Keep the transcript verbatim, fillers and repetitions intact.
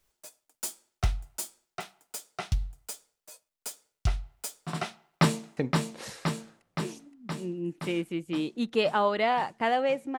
Sí. Mm, sí, sí, sí. Y que ahora cada vez